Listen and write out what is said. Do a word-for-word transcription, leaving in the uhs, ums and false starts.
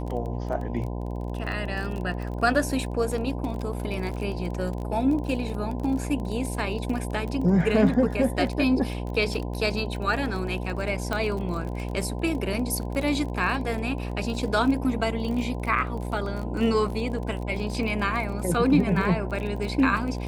bom, sabe? Caramba, quando a sua esposa me contou, eu falei, não acredito, como que eles vão conseguir sair de uma cidade grande, porque a cidade que a gente, que a gente, que a gente mora não, né, que agora é só eu moro, é super grande, super agitada, né, a gente dorme com os barulhinhos de carro falando no ouvido pra gente ninar, é um som de ninar, é o barulho dos carros,